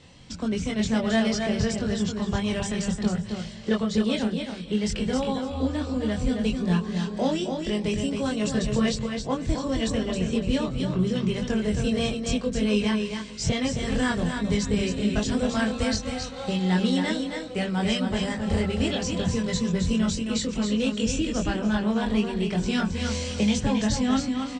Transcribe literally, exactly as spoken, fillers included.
condiciones laborales que el resto de sus compañeros del sector. Lo consiguieron y les quedó una jubilación digna. Hoy, treinta y cinco años después, once jóvenes del municipio, incluido el director de cine Chico Pereira, se han encerrado desde el pasado martes en la mina de Almadén para revivir la situación de sus vecinos y su familia y que sirva para una nueva reivindicación. En esta ocasión